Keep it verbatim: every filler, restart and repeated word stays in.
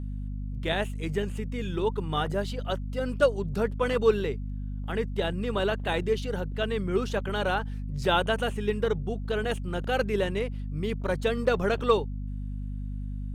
Gas एजन्सीतील लोक माझ्याशी अत्यंत उद्धटपणे बोलले आणि त्यांनी मला कायदेशीर हक्काने मिळू शकणारा जादाचा सिलिंडर बुक करण्यास नकार दिल्याने मी प्रचंड भडकलो.